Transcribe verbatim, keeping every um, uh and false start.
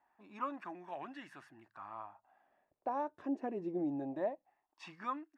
이런 경우가 언제 있었습니까? 딱 한 차례 지금 있는데 지금